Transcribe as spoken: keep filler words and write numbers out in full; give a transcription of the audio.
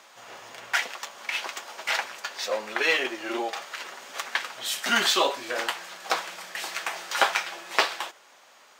Ik zal hem leren, die Rob. Een spuugzat die zijn.